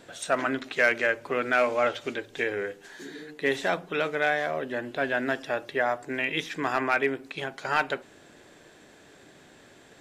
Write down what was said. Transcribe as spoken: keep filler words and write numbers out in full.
सम्मानित किया गया कोरोना वायरस को देखते हुए। कैसा आपको लग रहा है और जनता जानना चाहती है आपने इस महामारी में कहाँ तक